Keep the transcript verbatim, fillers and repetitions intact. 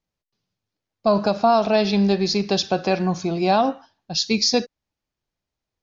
Pel que fa al règim de visites paternofilial, es fixa